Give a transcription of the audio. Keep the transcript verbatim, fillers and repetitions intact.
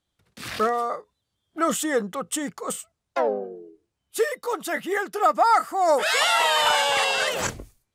Uh, lo siento, chicos. ¡Sí conseguí el trabajo! ¡Sí!